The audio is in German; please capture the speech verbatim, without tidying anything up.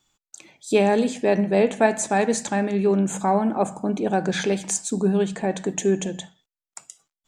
Jährlich werden weltweit zwei bis drei Millionen Frauen aufgrund ihrer Geschlechtszugehörigkeit getötet.